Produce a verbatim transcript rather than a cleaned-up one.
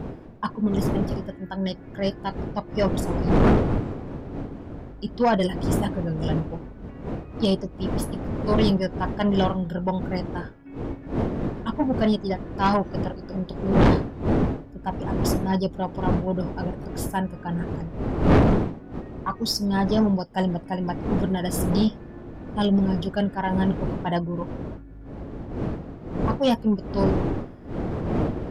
Aku menuliskan cerita tentang naik kereta ke Tokyo bersama ibu. Itu adalah kisah kegagalanku, yaitu pipis di ketur yang diletakkan di lorong gerbong kereta. Aku bukannya tidak tahu ketur itu untuk lurah, tetapi aku sengaja pura-pura bodoh agar terkesan kekanakan. Aku sengaja membuat kalimat-kalimatku bernada sedih, lalu mengajukan karanganku kepada guru. Aku yakin betul